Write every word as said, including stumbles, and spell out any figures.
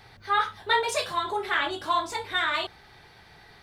ฮะมันไม่ใช่ของคุณหายนี่ของฉันหาย